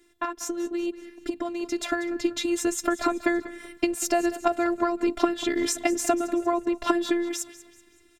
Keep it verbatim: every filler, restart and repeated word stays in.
Absolutely, people need to turn to Jesus for comfort instead of other worldly pleasures, and some of the worldly pleasures